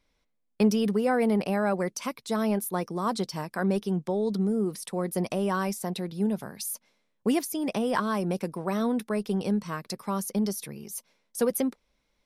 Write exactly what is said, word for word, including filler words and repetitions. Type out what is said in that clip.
Indeed, we are in an era where tech giants like Logitech are making bold moves towards an A I-centered universe. We have seen A I make a groundbreaking impact across industries, so it's important